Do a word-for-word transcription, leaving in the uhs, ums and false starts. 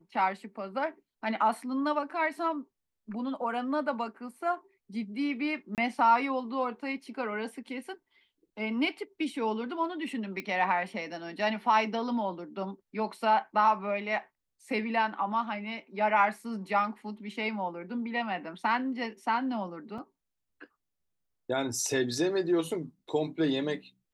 çarşı pazar. Hani aslına bakarsam bunun oranına da bakılsa ciddi bir mesai olduğu ortaya çıkar, orası kesin. E, ne tip bir şey olurdum onu düşündüm bir kere her şeyden önce. Hani faydalı mı olurdum yoksa daha böyle sevilen ama hani yararsız junk food bir şey mi olurdum bilemedim. Sence sen ne olurdun? Yani sebze mi diyorsun, komple yemek